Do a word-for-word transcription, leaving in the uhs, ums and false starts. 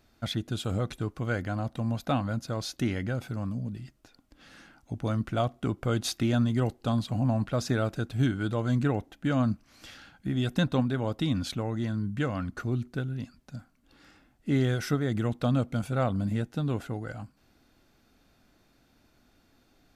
De sitter så högt upp på väggarna att de måste använda sig av stegar för att nå dit. Och på en platt upphöjd sten i grottan så har någon placerat ett huvud av en grottbjörn. Vi vet inte om det var ett inslag i en björnkult eller inte. Är Chauvet-grottan öppen för allmänheten då, frågar jag.